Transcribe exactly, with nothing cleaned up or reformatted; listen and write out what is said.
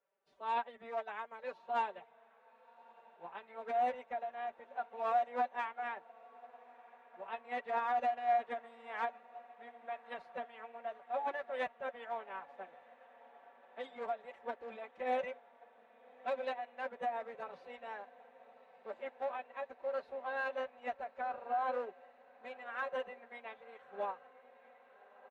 الصائب والعمل الصالح، وأن يبارك لنا في الأقوال والأعمال، وأن يجعلنا جميعا ممن يستمعون القول فيتبعون أحسنه. أيها الإخوة الأكارم، قبل أن نبدأ بدرسنا أحب أن أذكر سؤالا يتكرر من عدد من الإخوة.